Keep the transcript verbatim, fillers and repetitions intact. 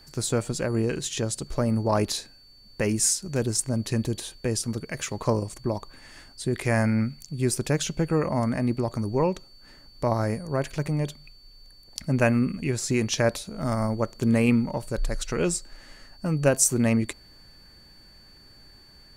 The surface area is just a plain white base that is then tinted based on the actual color of the block. So you can use the texture picker on any block in the world by right-clicking it, and then you see in chat uh, what the name of that texture is, and that's the name you can